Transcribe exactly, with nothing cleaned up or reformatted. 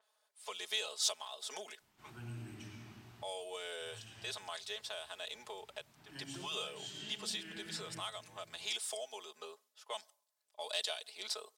få leveret så meget som muligt. Og øh, det som Michael James her, han er inde på, at det, det bryder jo lige præcis med det, vi sidder og snakker om nu her, med hele formålet med Scrum og Agile i det hele taget.